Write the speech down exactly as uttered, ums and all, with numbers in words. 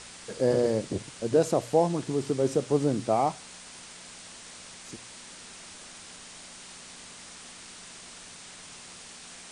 É, é dessa forma que você vai se aposentar.